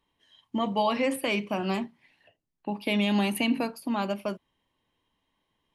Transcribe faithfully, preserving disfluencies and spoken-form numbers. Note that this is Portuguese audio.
Uma boa receita, né? Porque minha mãe sempre foi acostumada a fazer.